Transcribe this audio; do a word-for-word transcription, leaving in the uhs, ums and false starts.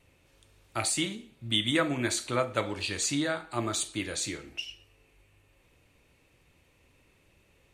Ací vivíem un esclat de burgesia amb aspiracions.